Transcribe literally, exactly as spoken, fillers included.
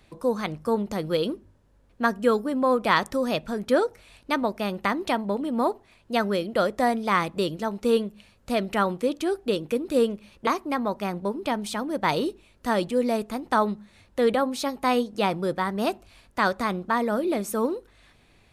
khu hành cung thời Nguyễn. Mặc dù quy mô đã thu hẹp hơn trước, năm một nghìn tám trăm bốn mươi mốt, nhà Nguyễn đổi tên là Điện Long Thiên, thềm rồng phía trước Điện Kính Thiên đát năm một nghìn bốn trăm sáu mươi bảy, thời vua Lê Thánh Tông, từ đông sang tây dài mười ba mét, tạo thành ba lối lên xuống.